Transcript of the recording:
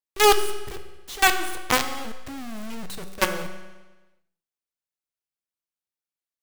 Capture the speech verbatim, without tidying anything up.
These pictures are beautiful.